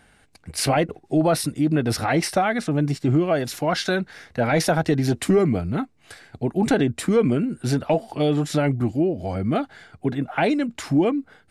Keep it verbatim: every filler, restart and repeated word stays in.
zweitobersten Ebene des Reichstages. Und wenn sich die Hörer jetzt vorstellen, der Reichstag hat ja diese Türme, ne? Und unter den Türmen sind auch äh, sozusagen Büroräume. Und in einem Turm